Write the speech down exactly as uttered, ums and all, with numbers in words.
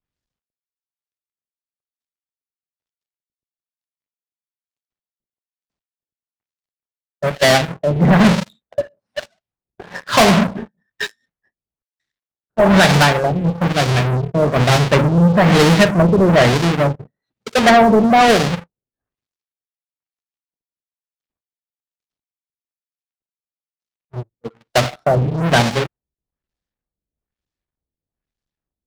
Tốn kém không không rành này lắm, không rành này, tôi còn đang tính thanh lý hết mấy cái đôi giày đi rồi, cái đau đến đâu. Tập sống làm cái